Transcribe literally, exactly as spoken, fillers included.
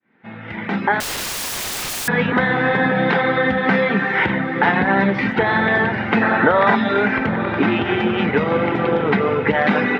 明日の色が